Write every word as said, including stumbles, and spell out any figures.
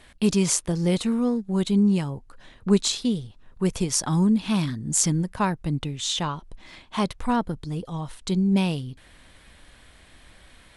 It is the literal wooden yoke which he, with his own hands in the carpenter's shop, had probably often made.